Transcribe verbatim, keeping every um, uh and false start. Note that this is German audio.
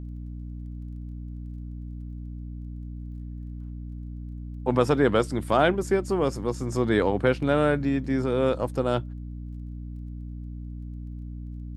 Und was hat dir am besten gefallen bis jetzt so? Was, was sind so die europäischen Länder, die, die äh, auf deiner